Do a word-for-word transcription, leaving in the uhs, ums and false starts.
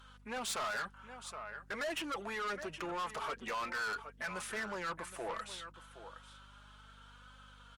Now, sire, now, sire, imagine that we are at the door of the hut yonder, and the family are before us.